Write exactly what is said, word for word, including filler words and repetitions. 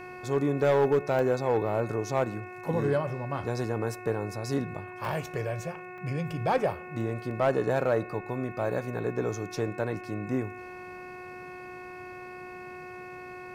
Es oriunda de Bogotá, ella es abogada del Rosario. ¿Cómo se llama su mamá? Ella se llama Esperanza Silva. Ah, Esperanza, vive en Quimbaya. Vive en Quimbaya, ella se radicó con mi padre a finales de los ochenta en el Quindío.